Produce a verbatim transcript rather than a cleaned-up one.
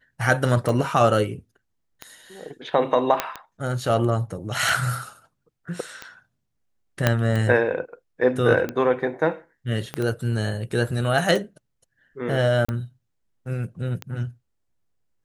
لحد ما نطلعها قريب. مش هنطلعها. ان شاء الله نطلعها. تمام. آه، ابدأ دور. دورك انت. ماشي كده اتنين، كده اتنين واحد. مم. أم... م- م- م.